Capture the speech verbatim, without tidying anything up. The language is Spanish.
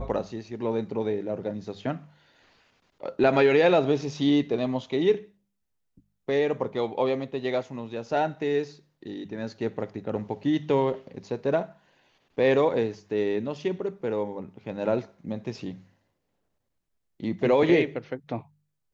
por así decirlo, dentro de la organización. La mayoría de las veces sí tenemos que ir, pero porque ob- obviamente llegas unos días antes y tienes que practicar un poquito, etcétera. Pero este, no siempre, pero generalmente sí. Y pero Ok, oye, perfecto.